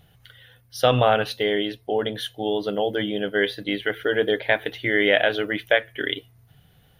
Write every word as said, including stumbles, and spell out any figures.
Some monasteries, boarding schools, and older universities refer to their cafeteria as a refectory.